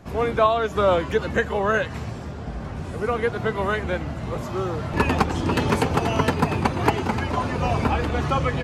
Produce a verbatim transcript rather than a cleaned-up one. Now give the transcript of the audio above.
twenty dollars to get the Pickle Rick. If we don't get the Pickle Rick, then let's screw it.